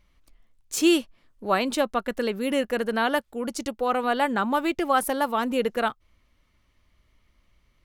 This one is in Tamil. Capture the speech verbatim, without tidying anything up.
ச்சீ, ஒயின் ஷாப் பக்கத்துல வீடு இருக்கறதுனால குடிச்சுட்டு போறவன் எல்லாம் நம்ம வீட்டு வாசல்ல வாந்தி எடுக்கறான்.